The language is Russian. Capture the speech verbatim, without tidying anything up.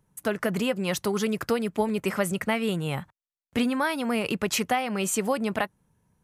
Столько древние, что уже никто не помнит их возникновения. Принимаемые и почитаемые сегодня практически